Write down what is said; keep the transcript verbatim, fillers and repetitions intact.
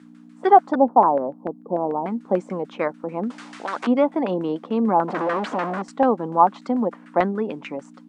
"Sit up to the fire," said Caroline, placing a chair for him, while Edith and Amy came round to the other side of the stove and watched him with friendly interest.